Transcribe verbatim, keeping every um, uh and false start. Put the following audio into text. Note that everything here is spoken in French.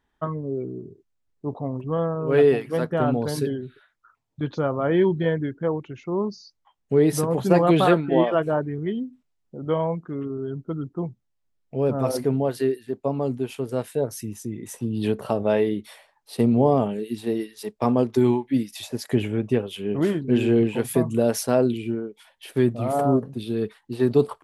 quand euh, le conjoint, Oui, la conjointe est en exactement. train C'est, de, de travailler ou bien de faire autre chose. oui, c'est Donc, pour tu ça n'auras que pas à j'aime, payer moi. la garderie. Donc, euh, un peu de tout. Ouais, parce Euh, que moi, j'ai, j'ai pas mal de choses à faire si, si, si je travaille chez moi. Et J'ai, j'ai pas mal de hobbies, tu sais ce que je veux dire. Je, oui, je, je je fais comprends. de la salle, je, je fais du Ah, foot, j'ai, j'ai d'autres